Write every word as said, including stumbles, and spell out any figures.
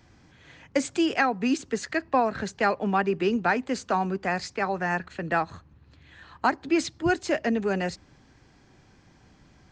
Is T L B's beskikbaar gestel om Madibeng by te staan met herstelwerk vandag. Hartbeespoort se inwoners